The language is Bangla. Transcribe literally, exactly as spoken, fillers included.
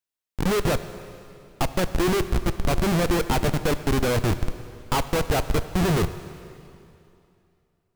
আপনার পেমেন্ট সফলভাবে আগামীকাল করে দেওয়া হোক। আপনার যাত্রা শুরু হোক।